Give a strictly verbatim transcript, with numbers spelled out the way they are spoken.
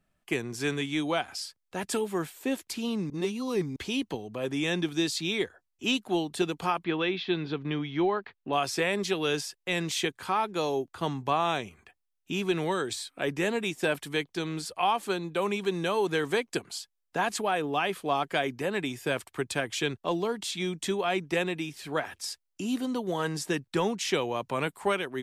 in the U S That's over fifteen million people by the end of this year, equal to the populations of New York, Los Angeles, and Chicago combined. Even worse, identity theft victims often don't even know they're victims. That's why LifeLock Identity Theft Protection alerts you to identity threats, even the ones that don't show up on a credit report.